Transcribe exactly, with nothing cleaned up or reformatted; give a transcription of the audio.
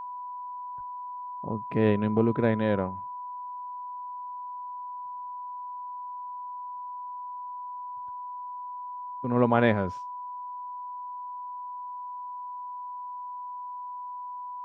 Ok, no involucra dinero. Tú no lo manejas.